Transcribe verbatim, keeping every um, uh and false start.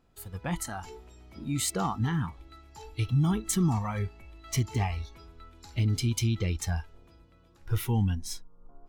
for the better. You start now. Ignite tomorrow, today. N T T Data. Performance